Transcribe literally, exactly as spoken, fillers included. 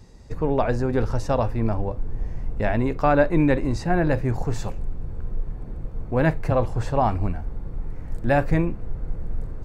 يذكر الله عز وجل خسر فيما هو، يعني قال إن الإنسان لفي خسر ونكر الخسران هنا، لكن